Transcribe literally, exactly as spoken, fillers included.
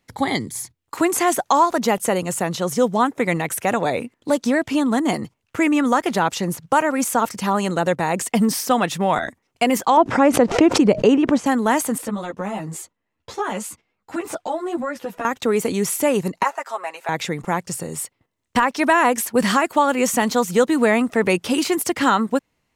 Quince. Quince has all the jet-setting essentials you'll want for your next getaway, like European linen, premium luggage options, buttery soft Italian leather bags, and so much more. And is all priced at fifty to eighty percent less than similar brands. Plus, Quince only works with factories that use safe and ethical manufacturing practices. Pack your bags with high-quality essentials you'll be wearing for vacations to come with